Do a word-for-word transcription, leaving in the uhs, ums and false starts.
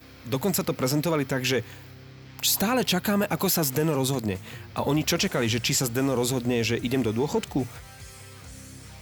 dokonca to prezentovali tak, že stále čakáme, ako sa Zdeno rozhodne. A oni čo čakali, že či sa Zdeno rozhodne, že idem do dôchodku?